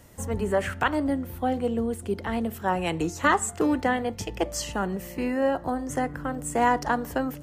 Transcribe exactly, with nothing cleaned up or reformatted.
Mit dieser spannenden Folge losgeht, eine Frage an dich. Hast du deine Tickets schon für unser Konzert am fünften